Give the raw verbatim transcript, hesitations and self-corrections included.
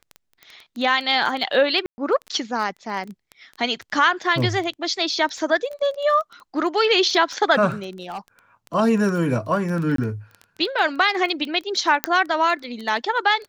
Yani hani öyle bir grup ki zaten. Hani Kaan Hı. Tangöze tek başına iş yapsa da dinleniyor. Grubuyla iş yapsa da Heh, dinleniyor. aynen öyle, aynen öyle. Bilmiyorum, ben hani bilmediğim şarkılar da vardır illaki ama ben